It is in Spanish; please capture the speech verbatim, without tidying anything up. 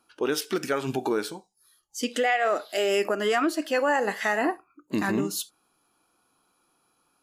¿Podrías platicarnos un poco de eso? Sí, claro. Eh, cuando llegamos aquí a Guadalajara, uh-huh. a los